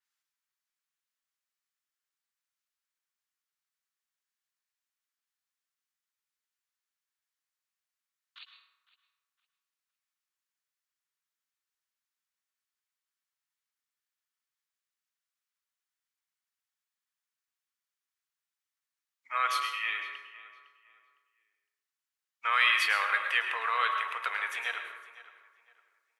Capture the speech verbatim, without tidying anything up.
No, sí, eh, no, y se ahorra en tiempo, bro. El tiempo también es dinero.